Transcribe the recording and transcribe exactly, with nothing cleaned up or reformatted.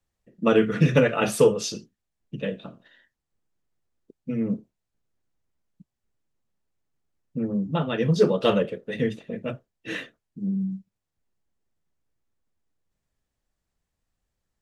魔力みたいなのがありそうだし、みたいな。うん。うん。まあまあ、日本人もわかんないけどね、みたいな。うん。